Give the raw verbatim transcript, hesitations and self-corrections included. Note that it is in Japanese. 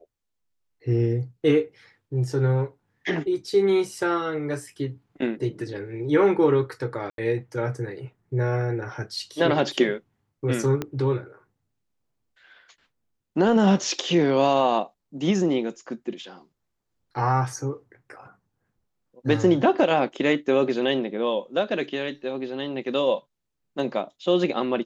へえ。え、ん、その、いちにさんが好きってうん。言ったじゃん。よんごろくとか、えっと、あと何？ななはちきゅう。ななはちきゅう。は、うん。そどうなの？ななはちきゅうはディズニーが作ってるじゃん。ああ、そうか。別にだから嫌いってわけじゃないんだけど、だから嫌いってわけじゃないんだけど、なんか正直あんまり